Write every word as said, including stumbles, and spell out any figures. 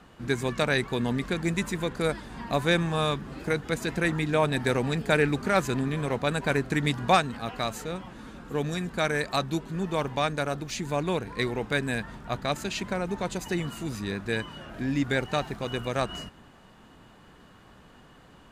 Dezvoltarea economică, gândiți-vă că avem, cred, peste trei milioane de români care lucrează în Uniunea Europeană, care trimit bani acasă, români care aduc nu doar bani, dar aduc și valori europene acasă și care aduc această infuzie de libertate cu adevărat.